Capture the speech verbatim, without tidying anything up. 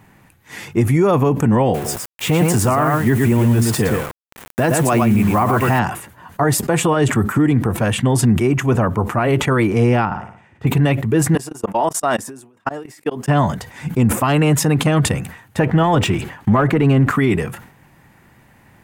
If you have open roles, chances are you're feeling this too. That's why you need Robert Half. Our specialized recruiting professionals engage with our proprietary A I to connect businesses of all sizes with highly skilled talent in finance and accounting, technology, marketing, and creative.